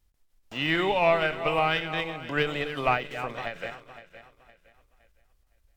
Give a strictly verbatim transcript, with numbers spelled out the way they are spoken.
You are a blinding, brilliant light from heaven.